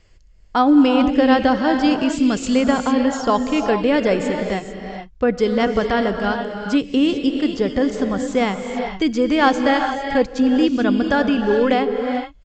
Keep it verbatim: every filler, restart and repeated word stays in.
अऊं मेद करा दा हा जे इस मसले दा हल्ल सौखे कड्ढेआ जाई सकदा ऐ, पर जेल्लै पता लग्गा जे एह् इक जटल समस्या ऐ ते जेह्दे आस्तै खर्चीली मरम्मता दी लोड़ ऐ।